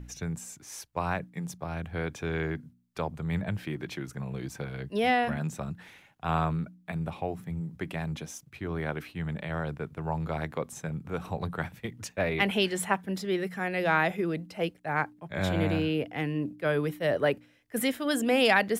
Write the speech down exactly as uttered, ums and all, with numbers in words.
instance, spite inspired her to dob them in and fear that she was going to lose her yeah. grandson. Um, and the whole thing began just purely out of human error that the wrong guy got sent the holographic tape. And he just happened to be the kind of guy who would take that opportunity uh, and go with it. Like, because if it was me, I'd just